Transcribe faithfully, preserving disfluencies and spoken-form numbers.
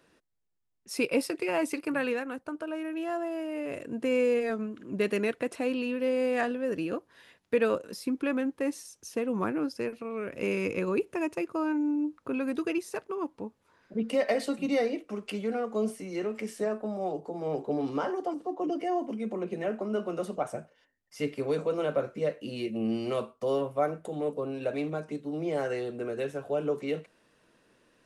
Sí, eso te iba a decir que en realidad no es tanto la ironía de, de, mm, de tener, ¿cachai? Libre albedrío, pero simplemente es ser humano, ser eh, egoísta, ¿cachai? Con, con lo que tú querís ser, ¿no? Po. Es que a eso quería ir porque yo no considero que sea como, como, como malo tampoco lo que hago, porque por lo general cuando, cuando eso pasa, si es que voy jugando una partida y no todos van como con la misma actitud mía de, de meterse a jugar lo que yo